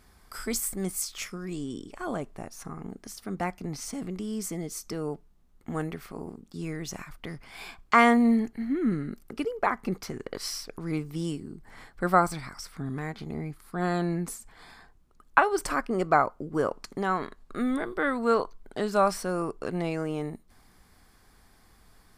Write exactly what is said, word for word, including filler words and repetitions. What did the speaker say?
Christmas Tree. I like that song. This is from back in the seventies, and it's still wonderful years after. And hmm, getting back into this review for Foster House for Imaginary Friends, I was talking about Wilt. Now, remember, Wilt is also an alien.